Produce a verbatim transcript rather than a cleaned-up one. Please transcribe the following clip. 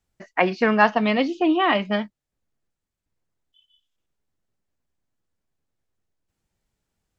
A gente não gasta menos de cem reais, né?